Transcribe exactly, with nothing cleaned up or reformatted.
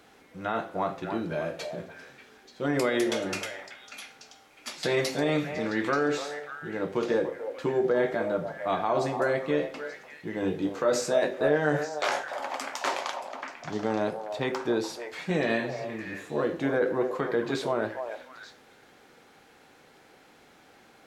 not want to do that. So anyway, you're gonna, same thing in reverse. You're going to put that tool back on the uh, housing bracket. You're going to depress that there. You're going to take this pin, and before I do that real quick, I just want to